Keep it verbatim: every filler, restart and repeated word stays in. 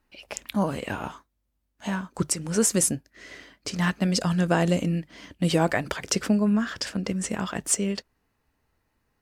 Oh ja, ja, gut, sie muss es wissen. Tina hat nämlich auch eine Weile in New York ein Praktikum gemacht, von dem sie auch erzählt.